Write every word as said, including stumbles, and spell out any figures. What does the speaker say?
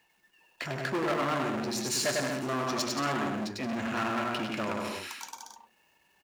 Kaikoura Island is the seventh largest island in the Hauraki Gulf.